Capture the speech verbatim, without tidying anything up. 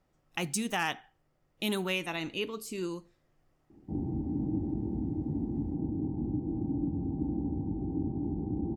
I do that in a way that I'm able to